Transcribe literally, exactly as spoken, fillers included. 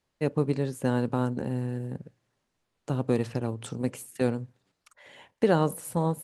Yapabiliriz yani ben eee, daha böyle ferah oturmak istiyorum. Biraz da sana